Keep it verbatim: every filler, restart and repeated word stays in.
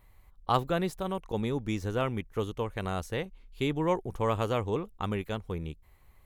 আফগানিস্তানত কমেও বিশ হাজাৰ মিত্ৰজোঁটৰ সেনা আছে, সেইবোৰৰ ওঠৰ হাজাৰ হ'ল আমেৰিকান সৈনিক।